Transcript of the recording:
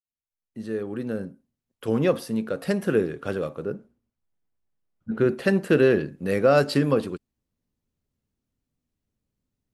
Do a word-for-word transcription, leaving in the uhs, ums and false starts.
이제 우리는 돈이 없으니까 텐트를 가져갔거든. 그 텐트를 내가 짊어지고